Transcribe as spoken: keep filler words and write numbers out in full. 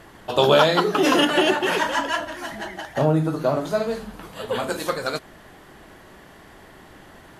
Toweng. Kamu ditutup kamar besar, Ben. Otomatis tiba ke sana.